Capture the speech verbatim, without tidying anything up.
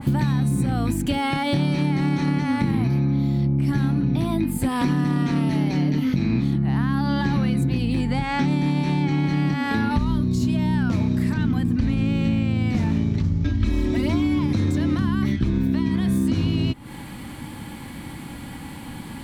felt so scared. Come inside, I'll always be there. Won't you come with me into my fantasy?